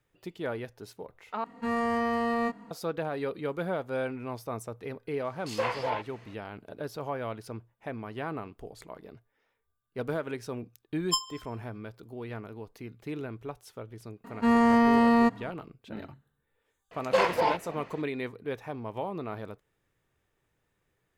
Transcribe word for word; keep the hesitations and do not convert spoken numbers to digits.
tycker jag är jättesvårt. Ja. Alltså det här, jag, jag behöver någonstans att är, är jag hemma så har jag jobbhjärn, eller så har jag liksom hemmahjärnan påslagen. Jag behöver liksom ut ifrån hemmet och gå gärna gå till, till en plats för att liksom kunna koppla på jobbhjärnan, känner jag. För annars är det så lätt att man kommer in i du vet, hemmavanorna hela tiden.